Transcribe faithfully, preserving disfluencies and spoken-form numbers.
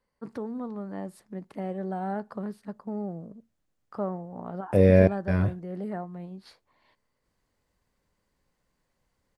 no túmulo, né? Cemitério lá, conversar com, com a lápide É, lá da mãe dele, realmente.